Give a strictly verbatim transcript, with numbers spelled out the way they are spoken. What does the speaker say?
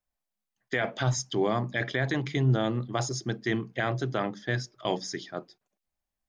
Der Pastor erklärt den Kindern, was es mit dem Erntedankfest auf sich hat.